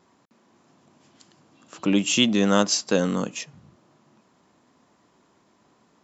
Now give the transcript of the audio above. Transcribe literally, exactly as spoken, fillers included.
включи двенадцатая ночь